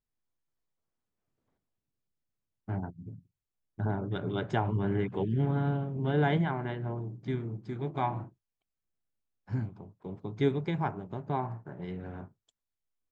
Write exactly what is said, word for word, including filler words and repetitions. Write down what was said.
À, à, vợ, vợ chồng mình thì cũng ờ, mới lấy nhau đây thôi, chưa chưa có con. cũng, cũng cũng chưa có kế hoạch là có con, tại ờ,